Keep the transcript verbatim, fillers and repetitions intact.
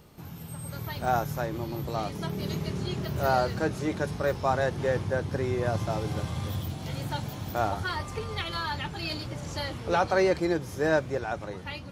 اه صايمه من بلاصه صافي غير كتجي كت اه كتجي كتبريباري تقاد تريا صافي يعني صافي. واخا تكلمنا على العطريه اللي كتشتغل. العطريه كاينه بزاف ديال العطريه.